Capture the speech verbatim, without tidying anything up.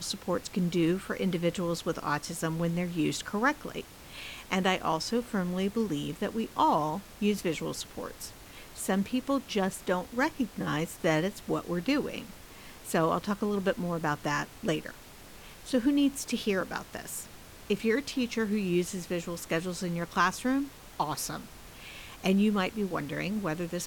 supports can do for individuals with autism when they're used correctly. And I also firmly believe that we all use visual supports. Some people just don't recognize that it's what we're doing. So I'll talk a little bit more about that later. So who needs to hear about this? If you're a teacher who uses visual schedules in your classroom, awesome. And you might be wondering whether this